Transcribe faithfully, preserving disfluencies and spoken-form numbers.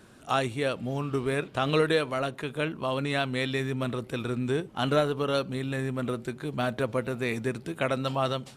ஆகிய மூன்று பேர் தங்களுடைய வழக்குகள் வவுனியா மேல் நீதிமன்றத்திலிருந்து அனுராதபுர மேல் நீதிமன்றத்துக்கு மாற்றப்பட்டதை எதிர்த்து கடந்த மாதம்